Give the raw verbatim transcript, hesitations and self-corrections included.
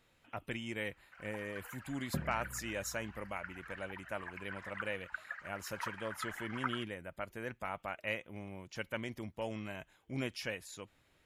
aprire eh, futuri spazi assai improbabili, per la verità lo vedremo tra breve, al sacerdozio femminile da parte del Papa è un, certamente un po' un, un eccesso.